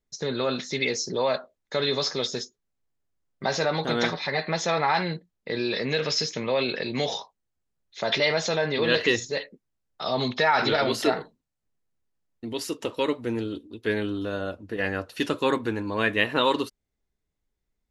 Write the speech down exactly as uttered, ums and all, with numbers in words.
سيستم اللي هو السي في اس، اللي هو كارديو فاسكولار سيستم. مثلا ممكن تاخد تمام. حاجات مثلا عن النيرفس سيستم اللي هو المخ، فتلاقي مثلا يقول لك اوكي. ازاي. اه ممتعه، دي لا بقى بص، ممتعه. بص التقارب بين ال... بين ال... يعني في تقارب بين المواد، يعني احنا برضه